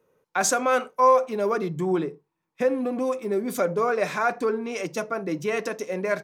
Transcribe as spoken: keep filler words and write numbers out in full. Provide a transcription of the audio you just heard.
asaman o ina waɗi duule, hendu ndu ina wifa doole haa tolni e capanɗe jeetati e nder